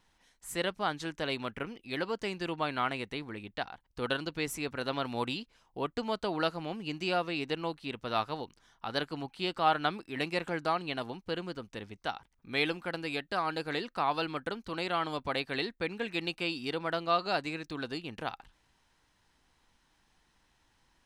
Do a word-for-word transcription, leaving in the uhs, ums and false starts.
சிறப்பு அஞ்சல் தலை மற்றும் எழுபத்தைந்து ரூபாய் நாணயத்தை வெளியிட்டார். தொடர்ந்து பேசிய பிரதமர் மோடி, ஒட்டுமொத்த உலகமும் இந்தியாவை எதிர்நோக்கி இருப்பதாகவும் அதற்கு முக்கிய காரணம் இளைஞர்கள்தான் எனவும் பெருமிதம் தெரிவித்தார். மேலும் கடந்த எட்டு ஆண்டுகளில் காவல் மற்றும் துணை ராணுவ படைகளில் பெண்கள் எண்ணிக்கை இருமடங்காக அதிகரித்துள்ளது என்றார்.